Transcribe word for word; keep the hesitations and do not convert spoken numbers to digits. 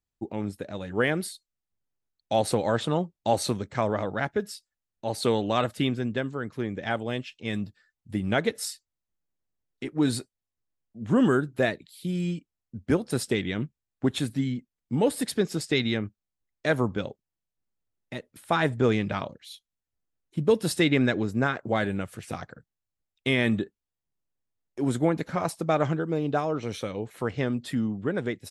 who owns the L A Rams, also Arsenal, also the Colorado Rapids, also a lot of teams in Denver, including the Avalanche and the Nuggets. It was rumored that he built a stadium, which is the most expensive stadium ever built, at five billion dollars. He built a stadium that was not wide enough for soccer. And it was going to cost about one hundred million dollars or so for him to renovate the